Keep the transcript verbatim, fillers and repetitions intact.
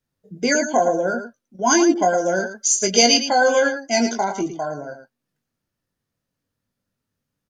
beer parlor, wine parlor, spaghetti parlor, and coffee parlor.